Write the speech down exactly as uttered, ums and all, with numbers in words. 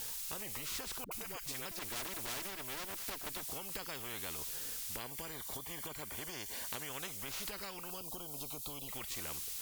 আমি বিশ্বাস করতে পারছি না যে গাড়ির বাইরের মেরামতটা কত কম টাকায় হয়ে গেল। বাম্পারের ক্ষতির কথা ভেবে আমি অনেক বেশি টাকা অনুমান করে নিজেকে তৈরি করছিলাম।